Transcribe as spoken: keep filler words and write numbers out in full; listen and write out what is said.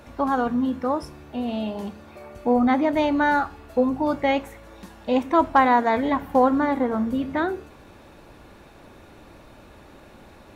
estos adornitos, eh, una diadema, un cútex, esto para darle la forma de redondita.